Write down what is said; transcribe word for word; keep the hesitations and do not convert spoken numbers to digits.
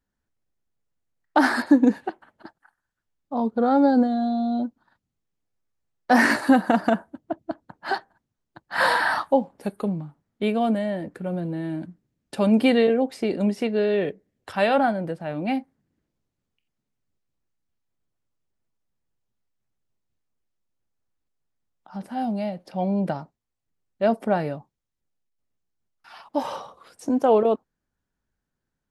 어, 그러면은, 어, 잠깐만. 이거는 그러면은 전기를 혹시 음식을 가열하는 데 사용해? 아, 사용해. 정답. 에어프라이어. 어, 진짜 어려웠.